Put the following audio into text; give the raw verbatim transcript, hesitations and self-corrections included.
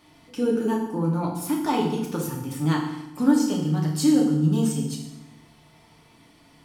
教育学校の酒井陸斗さんですが、この時点でまだ中学にねん生中。